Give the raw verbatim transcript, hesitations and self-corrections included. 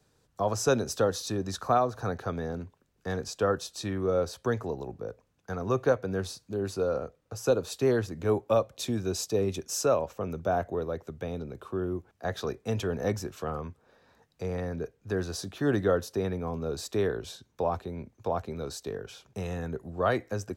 all of a sudden it starts to, these clouds kind of come in, and it starts to uh, sprinkle a little bit. And I look up, and there's there's a, a set of stairs that go up to the stage itself from the back where like the band and the crew actually enter and exit from. And there's a security guard standing on those stairs, blocking blocking those stairs. And right as the